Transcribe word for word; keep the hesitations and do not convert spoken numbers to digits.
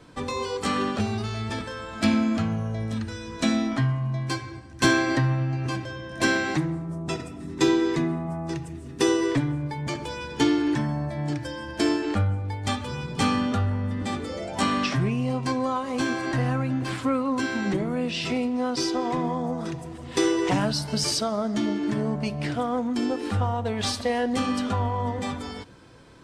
Tree of life bearing fruit, nourishing us all. As the Son will become the Father standing tall.